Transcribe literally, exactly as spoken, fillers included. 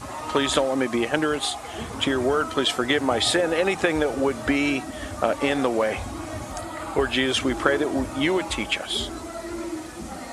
Please don't let me be a hindrance to your word. Please forgive my sin, anything that would be uh, in the way. Lord Jesus, we pray that you would teach us.